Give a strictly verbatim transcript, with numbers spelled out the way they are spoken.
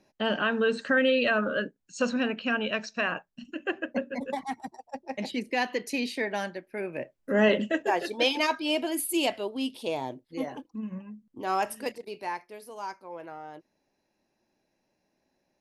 And I'm Liz Kearney, um, Susquehanna County expat. And she's got the t-shirt on to prove it. Right. Gosh, you may not be able to see it, but we can. Yeah. Mm-hmm. No, it's good to be back. There's a lot going on.